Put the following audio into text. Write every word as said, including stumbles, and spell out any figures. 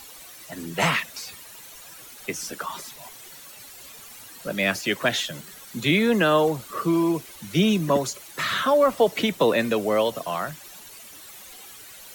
And that is the gospel. Let me ask you a question. Do you know who the most powerful people in the world are?